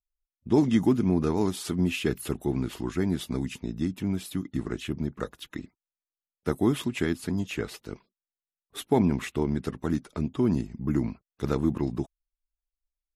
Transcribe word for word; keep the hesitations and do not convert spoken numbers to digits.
Долгие годы ему удавалось совмещать церковное служение с научной деятельностью и врачебной практикой. Такое случается нечасто. Вспомним, что митрополит Антоний Блюм, когда выбрал дух